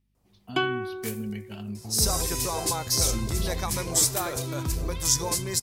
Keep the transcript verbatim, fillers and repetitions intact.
Αν σπέρνει με κάνουν. Σάπιο το αμάξι, γυναίκα με μουστάκι, με τους γονείς